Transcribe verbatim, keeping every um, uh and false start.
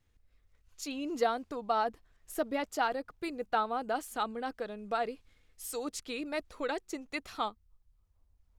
ਚੀਨ ਜਾਣ ਤੋਂ ਬਾਅਦ ਸਭਿਆਚਾਰਕ ਭਿੰਨਤਾਵਾਂ ਦਾ ਸਾਹਮਣਾ ਕਰਨ ਬਾਰੇ ਸੋਚ ਕੇ ਮੈਂ ਥੋੜ੍ਹਾ ਚਿੰਤਤ ਹਾਂ।